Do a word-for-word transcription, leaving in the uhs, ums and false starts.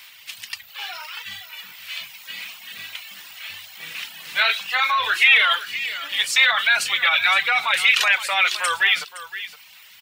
Now, as you come over here, you can see our mess we got. Now, I got my heat lamps on it for a reason.